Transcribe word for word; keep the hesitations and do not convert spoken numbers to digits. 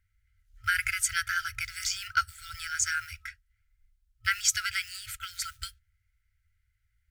Margaret se natáhla ke dveřím a uvolnila zámek. Na místo vedle ní vklouzl Bob.